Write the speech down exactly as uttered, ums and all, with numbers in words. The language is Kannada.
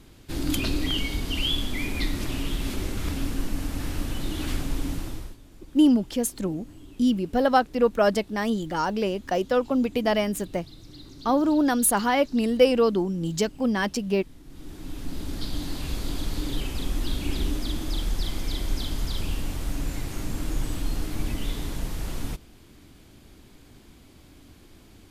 ಕಂಪ್ನಿ ಮುಖ್ಯಸ್ಥರು ಈ ವಿಫಲವಾಗ್ತಿರೋ ಪ್ರಾಜೆಕ್ಟ್‌ನ ಈಗಾಗ್ಲೇ ಕೈತೊಳ್ಕೊಂಡ್ಬಿಟಿದಾರೆ ಅನ್ಸತ್ತೆ. ಅವ್ರು ನಮ್ ಸಹಾಯಕ್ ನಿಲ್ದೇ ಇರೋದು ನಿಜಕ್ಕೂ ನಾಚಿಕ್ಗೇಡು.